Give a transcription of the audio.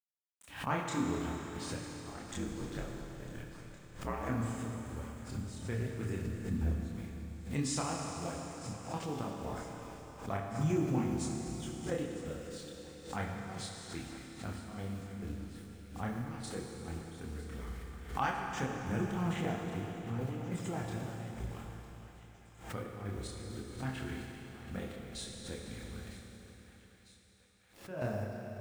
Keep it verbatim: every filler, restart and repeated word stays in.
I too will not be said, I too will tell in every, for I am full of wax, and the spirit within that knows me. Inside the wax, bottled up wine, like new wineskins ready to burst. I must speak as I live. I must open my lips and reply. I will show no partiality, I will only flatter anyone. For if I was flattery, made me take me away. Third.